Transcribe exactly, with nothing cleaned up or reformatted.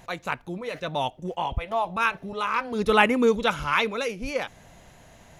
ไอสัตว์กูไม่อยากจะบอกกูออกไปนอกบ้านกูล้างมือจนลายนิ้วมือกูจะหายหมดแล้วไอ้เหี้ย